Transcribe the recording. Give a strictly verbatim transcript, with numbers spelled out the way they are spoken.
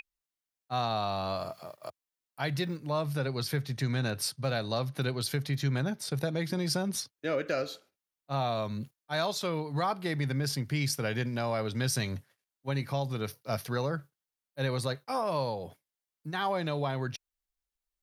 Uh, I didn't love that it was fifty-two minutes, but I loved that it was fifty-two minutes, if that makes any sense. No, it does. Um, I also, Rob gave me the missing piece that I didn't know I was missing when he called it a, a thriller. And it was like, oh, now I know why we're